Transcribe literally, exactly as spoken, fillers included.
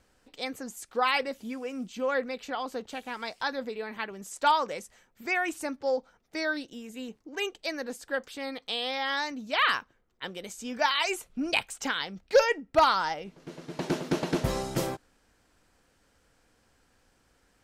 And subscribe if you enjoyed. Make sure to also check out my other video on how to install this. Very simple, very easy. Link in the description. And yeah, I'm gonna see you guys next time. Goodbye.